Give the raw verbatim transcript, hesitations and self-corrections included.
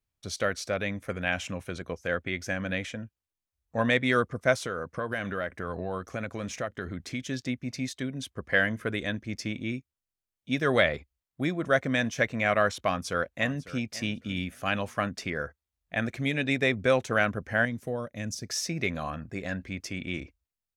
to start studying for the National Physical Therapy examination. Or maybe you're a professor, a program director, or clinical instructor who teaches D P T students preparing for the N P T E. Either way, we would recommend checking out our sponsor, N P T E Final Frontier, and the community they've built around preparing for and succeeding on the N P T E.